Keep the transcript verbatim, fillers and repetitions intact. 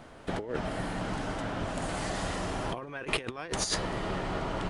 Support. Automatic headlights.